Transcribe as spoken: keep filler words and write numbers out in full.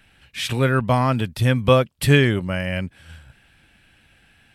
Schlitterbahn to Timbuktu, man.